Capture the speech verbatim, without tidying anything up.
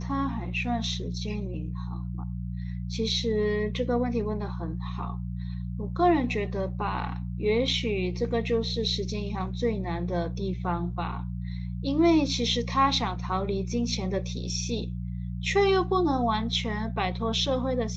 它还算时间银行吗？其实这个问题问得很好，我个人觉得吧，也许这个就是时间银行最难的地方吧，因为其实它想逃离金钱的体系，却又不能完全摆脱社会的